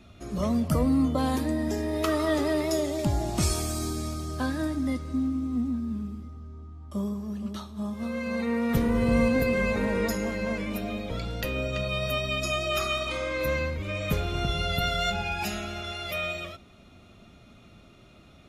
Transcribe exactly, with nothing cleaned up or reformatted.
bong công ba anat on thong